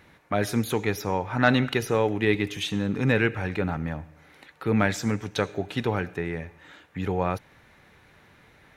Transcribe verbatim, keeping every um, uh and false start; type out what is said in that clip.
말씀 속에서 하나님께서 우리에게 주시는 은혜를 발견하며 그 말씀을 붙잡고 기도할 때에 위로와